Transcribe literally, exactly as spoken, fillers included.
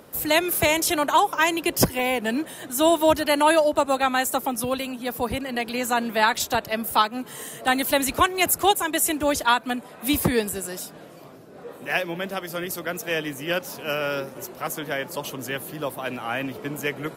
Flemmfähnchen und auch einige Tränen. So wurde der neue Oberbürgermeister von Solingen hier vorhin in der Gläsernen Werkstatt empfangen. Daniel Flemm, Sie konnten jetzt kurz ein bisschen durchatmen. Wie fühlen Sie sich? Ja, im Moment habe ich es noch nicht so ganz realisiert. Es prasselt ja jetzt doch schon sehr viel auf einen ein. Ich bin sehr glücklich.